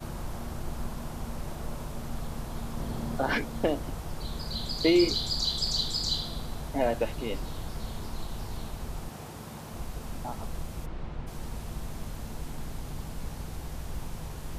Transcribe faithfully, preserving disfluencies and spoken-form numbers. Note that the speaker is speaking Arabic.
في آه، تحكين.